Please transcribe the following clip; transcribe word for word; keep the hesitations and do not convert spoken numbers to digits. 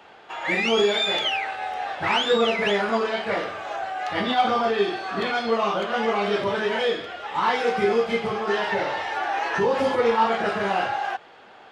எண்ணூறு ஏக்கர், காஞ்சிபுரத்தில் இருநூறு ஏக்கர், கன்னியாகுமரி, மீனங்குளம், வெள்ளங்குளம் ஆகிய பகுதிகளில் ஆயிரத்தி நூத்தி தொண்ணூறு ஏக்கர், தூத்துக்குடி மாவட்டத்தில்